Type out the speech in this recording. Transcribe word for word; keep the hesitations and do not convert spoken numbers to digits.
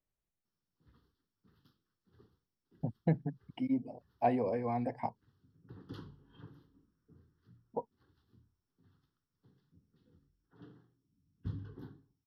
اكيد. ايوه ايوه، عندك حق.